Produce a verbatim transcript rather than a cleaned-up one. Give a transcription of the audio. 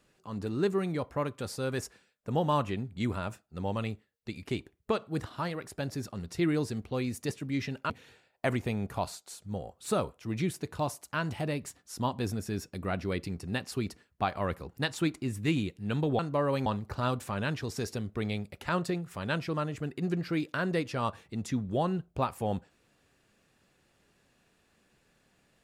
on delivering your product or service, the more margin you have, the more money that you keep. But with higher expenses on materials, employees, distribution, everything costs more. So, to reduce the costs and headaches, smart businesses are graduating to NetSuite by Oracle. NetSuite is the number one borrowing on cloud financial system, bringing accounting, financial management, inventory, and H R into one platform.